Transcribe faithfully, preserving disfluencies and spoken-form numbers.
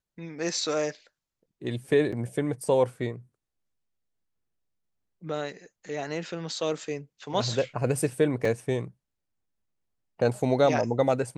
أمم، ايه السؤال؟ الفيلم الفيلم اتصور فين؟ ما يعني ايه الفيلم اتصور فين؟ في أحدا- مصر؟ احداث الفيلم كانت فين؟ كان في مجمع يعني مجمع ده